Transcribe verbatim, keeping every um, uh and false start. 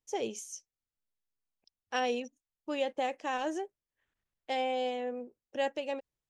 seis. Aí fui até a casa, é, para pegar.